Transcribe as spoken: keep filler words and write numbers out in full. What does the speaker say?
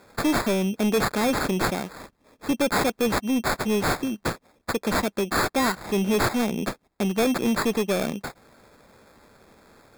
flew home and disguised himself. He put shepherd's boots to his feet, took a shepherd's staff in his hand, and went into the world.